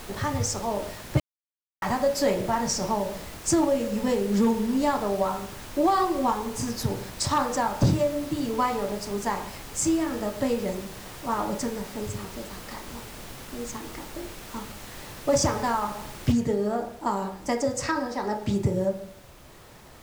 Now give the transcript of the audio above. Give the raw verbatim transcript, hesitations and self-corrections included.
他的时候，被打他的嘴巴的时候，这位一位荣耀的王，万王之主，创造天地万有的主宰，这样的被人，哇！我真的非常非常感动，非常感动啊！我想到彼得啊，在这个唱中讲的彼得，